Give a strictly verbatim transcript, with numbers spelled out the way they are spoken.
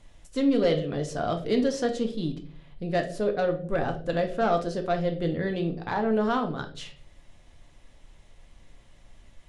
stimulated myself into such a heat and got so out of breath that I felt as if I had been earning I don't know how much.